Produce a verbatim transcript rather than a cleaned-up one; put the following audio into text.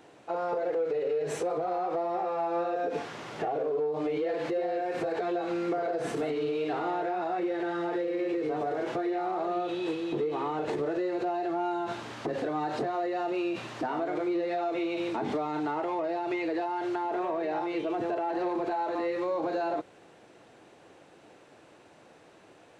स्वभावात् करोमि यद्यत् सकलं परस्मै नारायणाय समर्पयामि। श्रीमात्पुरदेवताय नमः। छत्रमाच्छादयामि चामरकमिदयामि अश्वान्नारोहयामि गजान्नारोहयामि समस्तराजोपचार देवोपचार